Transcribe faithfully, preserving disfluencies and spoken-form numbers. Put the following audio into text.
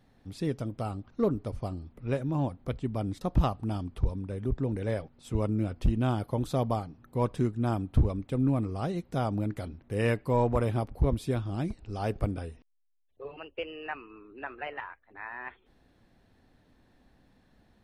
เศษต่างๆล้นตะฟังและมาฮอดปัจจุบันสภาพน้ำท่วมได้ลดลงได้แล้วส่วนเนื้อที่นาของชาวบ้านก็ถูกน้ำท่วมจำนวนหลายเฮกตาร์เหมือนกันแต่ก็บ่ได้รับความเสียหายหลายปานใดโอ้มันเป็นน้ำน้ำไหลหลากนะ